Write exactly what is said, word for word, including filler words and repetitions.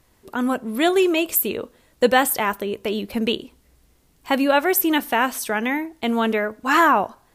on what really makes you the best athlete that you can be. Have you ever seen a fast runner and wonder, wow,